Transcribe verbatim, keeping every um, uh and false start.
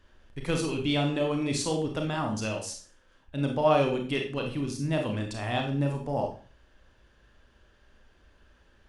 because it would be unknowingly sold with the mountains else, and the buyer would get what he was never meant to have and never bought.